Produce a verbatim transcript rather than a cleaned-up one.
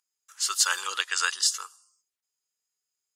социального доказательства.